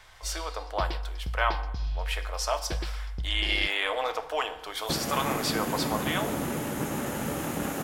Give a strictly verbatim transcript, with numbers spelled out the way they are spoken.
в этом плане, то есть прям вообще красавцы. И он это понял, то есть он со стороны на себя посмотрел,